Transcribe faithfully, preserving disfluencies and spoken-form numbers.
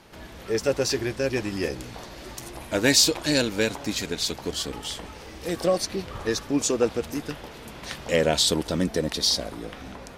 È stata segretaria di Lenin. Adesso è al vertice del Soccorso Russo. E Trotsky? Espulso dal partito? Era assolutamente necessario.